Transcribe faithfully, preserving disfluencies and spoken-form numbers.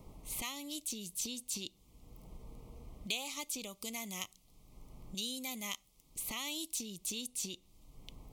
さんいちいちいち ゼロはちろくなな にーなな さんいちいちいち